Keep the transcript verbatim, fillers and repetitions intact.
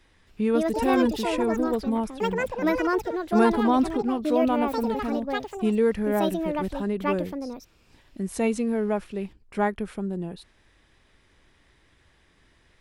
He was determined to show who was master in that house. And when commands could not draw Nanna from the kennel, he lured her out of it with honeyed words, and seizing her roughly, dragged her from the nurse.